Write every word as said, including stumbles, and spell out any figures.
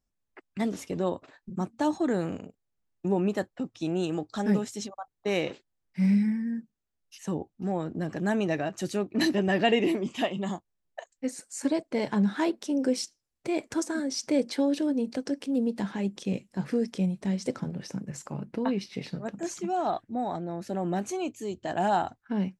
なんですけど、マッターホルンを見たときにもう感動してしまって、はい、へー、そうもうなんか涙がちょちょなんか流れるみたいな。でそそれってあのハイキングして登山して頂上に行った時に見た背景が風景に対して感動したんですか？どういうシチュエーションだったんですか？私はもうあのその町に着いたら、はい、